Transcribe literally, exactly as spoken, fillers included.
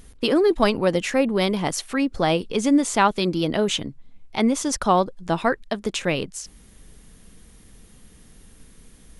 The only point where the trade wind has free play is in the South Indian Ocean, and this is called the heart of the trades.